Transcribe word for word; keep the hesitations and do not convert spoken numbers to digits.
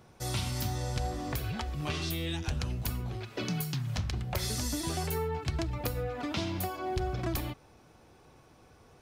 mai shela a nan kurkuku.